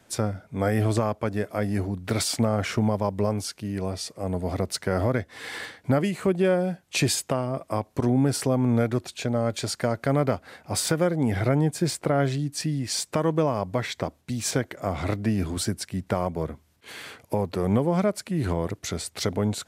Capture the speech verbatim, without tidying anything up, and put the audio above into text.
Na jihozápadě a jihu drsná Šumava, Blanský les a Novohradské hory. Na východě čistá a průmyslem nedotčená česká Kanada a severní hranici strážící starobylá bašta Písek a hrdý husitský Tábor. Od Novohradských hor přes Třeboňsko